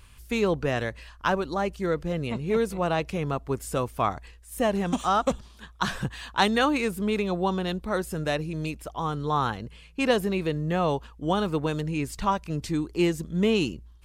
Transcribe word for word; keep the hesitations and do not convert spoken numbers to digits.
feel better. I would like your opinion. Here's what I came up with so far. Set him up. I know he is meeting a woman in person that he meets online. He doesn't even know one of the women he is talking to is me.